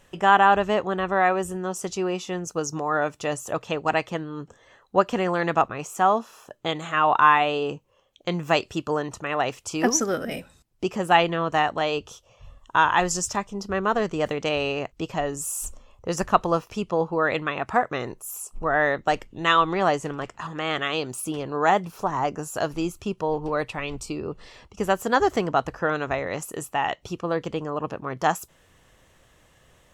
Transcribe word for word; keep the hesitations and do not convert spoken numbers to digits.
I got out of it whenever I was in those situations was more of just, okay, what I can, what can I learn about myself and how I invite people into my life too. Absolutely. Because I know that like, uh, I was just talking to my mother the other day because there's a couple of people who are in my apartments where like now I'm realizing I'm like, oh man, I am seeing red flags of these people who are trying to, because that's another thing about the coronavirus is that people are getting a little bit more desperate.